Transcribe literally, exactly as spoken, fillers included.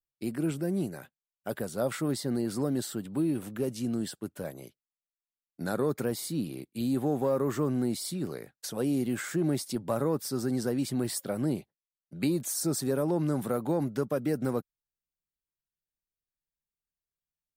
и гражданина, оказавшегося на изломе судьбы в годину испытаний. Народ России и его вооруженные силы в своей решимости бороться за независимость страны, биться с вероломным врагом до победного